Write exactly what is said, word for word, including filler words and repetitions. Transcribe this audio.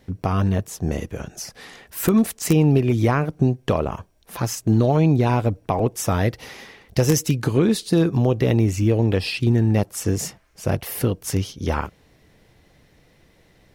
Bahnnetz Melbournes. fünfzehn Milliarden Dollar, fast neun Jahre Bauzeit. Das ist die größte Modernisierung des Schienennetzes seit vierzig Jahren.